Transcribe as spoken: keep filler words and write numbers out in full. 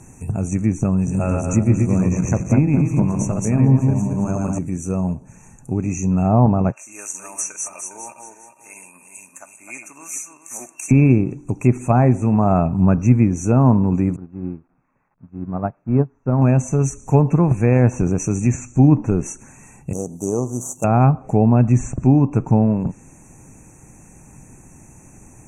as divisões, as divisões rapínicas, como nós sabemos, não é uma divisão original, Malaquias não separou em, em capítulos. O que, o que faz uma, uma divisão no livro de, de Malaquias são essas controvérsias, essas disputas. É, Deus está com uma disputa com